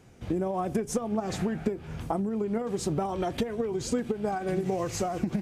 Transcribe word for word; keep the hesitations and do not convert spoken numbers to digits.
You know, I did something last week that I'm really nervous about, and I can't really sleep at night anymore, son.